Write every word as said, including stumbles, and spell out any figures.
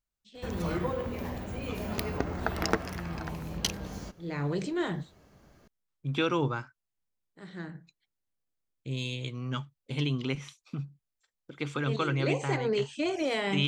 ¿Qué? La última. Yoruba. Ajá. Eh, no, es el inglés, porque fueron ¿El colonia inglés en británica. Nigeria? Sí,